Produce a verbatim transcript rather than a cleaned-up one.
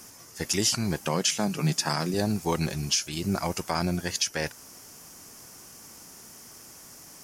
Verglichen mit Deutschland und Italien wurden in Schweden Autobahnen recht spät